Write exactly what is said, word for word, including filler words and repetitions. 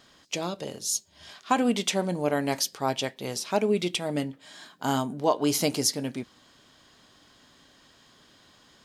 job is? How do we determine what our next project is? How do we determine um, what we think is going to be